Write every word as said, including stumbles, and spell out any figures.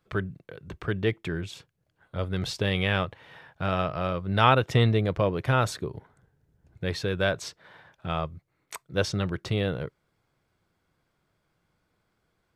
pre- the predictors of them staying out, uh, of not attending a public high school. They say that's uh, that's number ten.